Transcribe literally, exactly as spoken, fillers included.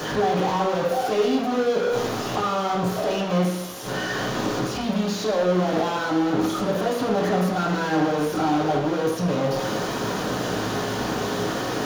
like our favorite um, famous T V show, like um, the first one that comes to my mind was uh, like Will Smith.